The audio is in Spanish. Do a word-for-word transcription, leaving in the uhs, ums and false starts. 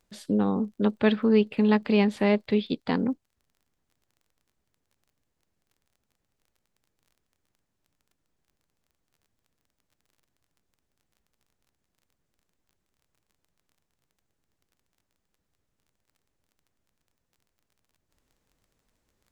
pues, no, no perjudiquen la crianza de tu hijita, ¿no?